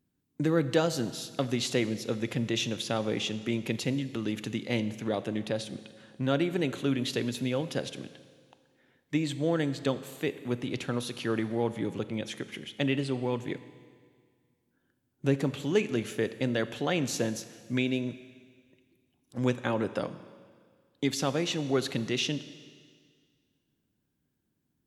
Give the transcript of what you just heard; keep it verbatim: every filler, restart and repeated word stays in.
There are dozens of these statements of the condition of salvation being continued belief to the end throughout the New Testament, not even including statements from the Old Testament. These warnings don't fit with the eternal security worldview of looking at scriptures, and it is a worldview. They completely fit in their plain sense, meaning without it though. If salvation was conditioned